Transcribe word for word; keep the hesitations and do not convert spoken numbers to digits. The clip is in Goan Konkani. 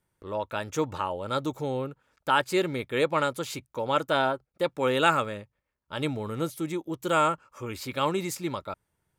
लोकांच्यो भावना दुखोवन ताचेर मेकळेपणाचो शिक्को मारतात तें पळयलां हांवें, आनी म्हणूनच तुजीं उतरां हळशिकावणीं दिसलीं म्हाका.